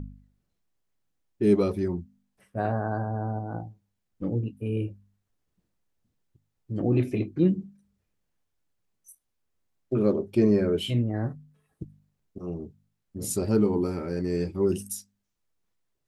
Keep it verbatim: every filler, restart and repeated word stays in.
ايه بقى فيهم؟ ف نقول ايه؟ نقول الفلبين. غلط، كينيا يا باشا. كينيا. مم. بس حلو والله، يعني حاولت.